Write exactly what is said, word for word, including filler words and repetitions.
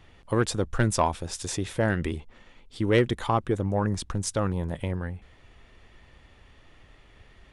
over to the Prince office to see Ferrenby. He waved a copy of the morning's Princetonian to Amory.